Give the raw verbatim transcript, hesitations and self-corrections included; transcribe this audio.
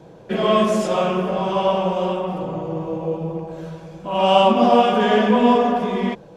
Salvato, amare morti.